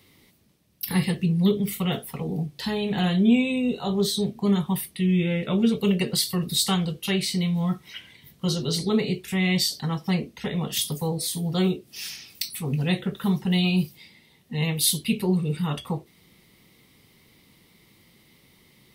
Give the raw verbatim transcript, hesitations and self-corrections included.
I had been looking for it for a long time, and I knew I wasn't going to have to, uh, I wasn't going to get this for the standard price anymore, because it was a limited press, and I think pretty much they've all sold out from the record company. Um, so people who had copies